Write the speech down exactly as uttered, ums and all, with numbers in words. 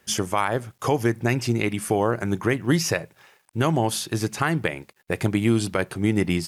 Survive, COVID nineteen eighty-four, and the Great Reset, Nomos is a time bank that can be used by communities